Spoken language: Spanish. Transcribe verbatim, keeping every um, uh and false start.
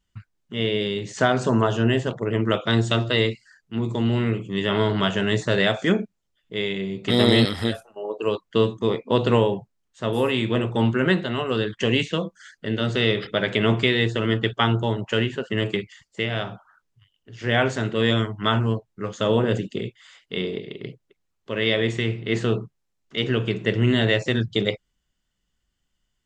Eh, salsa o mayonesa, por ejemplo, acá en Salta es muy común lo que le llamamos mayonesa de apio, eh, que también le Ujú. da como otro, toque- otro sabor y bueno, complementa, ¿no? Lo del chorizo, entonces para que no quede solamente pan con chorizo, sino que sea realzan todavía más los, los sabores, así que eh, por ahí a veces eso es lo que termina de hacer que la